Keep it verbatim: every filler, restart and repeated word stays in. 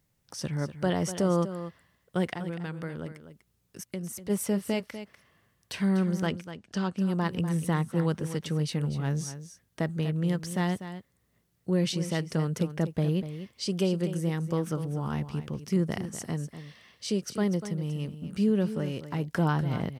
at her, but I still, like, I remember, like, in specific terms, like, talking about exactly what the situation was that made me upset, where she said, don't take the bait. She gave examples of why people do this, and she explained it to me beautifully. I got it.